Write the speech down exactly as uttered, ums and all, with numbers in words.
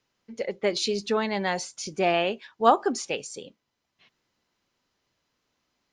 that she's joining us today. Welcome, Stacy.